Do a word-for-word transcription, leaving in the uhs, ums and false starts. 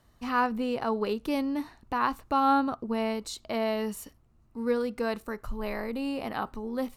We have the Awaken Bath Bomb, which is really good for clarity and uplift